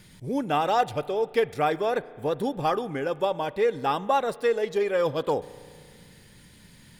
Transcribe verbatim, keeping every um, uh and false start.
હું નારાજ હતો કે ડ્રાઈવર વધુ ભાડું મેળવવા માટે લાંબા રસ્તે લઈ જઈ રહ્યો હતો.